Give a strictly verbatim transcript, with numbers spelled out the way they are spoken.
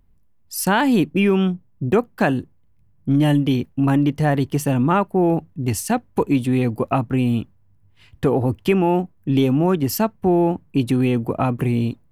Sahi ɓiyum dokkal nyalnde mannditare kisal maako nde sappo e joweego abre, to o hokki mo leemooje sappo e joweego abre.